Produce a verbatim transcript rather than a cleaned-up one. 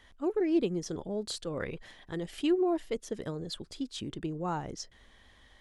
Overeating is an old story, and a few more fits of illness will teach you to be wise.